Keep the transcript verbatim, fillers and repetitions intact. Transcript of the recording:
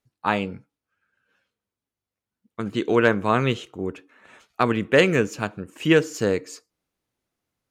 ein. Und die O-Line war nicht gut. Aber die Bengals hatten vier Sacks.